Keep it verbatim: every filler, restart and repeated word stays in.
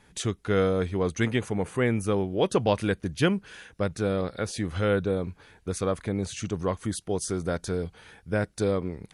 took uh, he was drinking from a friend's uh, water bottle at the gym, but uh, as you've heard, um, the South African Institute of Rock Free Sports says that uh, that um,